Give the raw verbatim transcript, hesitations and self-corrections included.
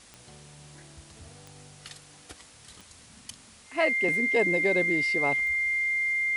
Herkesin kendine göre bir işi var.